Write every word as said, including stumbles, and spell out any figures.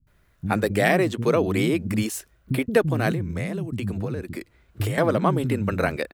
அந்த கேரேஜ் பூரா ஒரே கிரீஸ், கிட்ட போனாலே மேல ஒட்டிக்கும் போல இருக்கு. கேவலமா மெயின்டைன் பண்றாங்க.